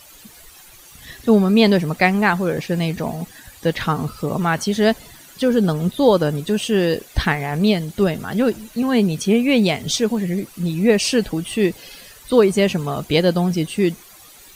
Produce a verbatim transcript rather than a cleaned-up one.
就我们面对什么尴尬或者是那种的场合嘛，其实就是能做的你就是坦然面对嘛，就因为你其实越掩饰或者是你越试图去做一些什么别的东西去